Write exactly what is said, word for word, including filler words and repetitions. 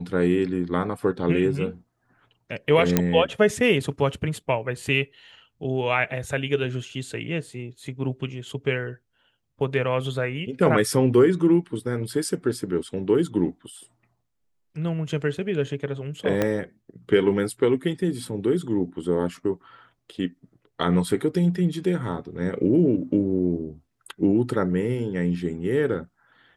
contra ele lá na Fortaleza. Uhum. É, Eu acho que o É, plot vai ser esse, o plot principal, vai ser o, a- essa Liga da Justiça aí, esse, esse grupo de super poderosos aí. Então, Pra... mas são dois grupos, né? Não sei se você percebeu, são dois grupos. Não, não tinha percebido, achei que era um só. É, pelo menos pelo que eu entendi, são dois grupos. Eu acho que, eu- que a não ser que eu tenha entendido errado, né? O, o, o Ultraman, a engenheira,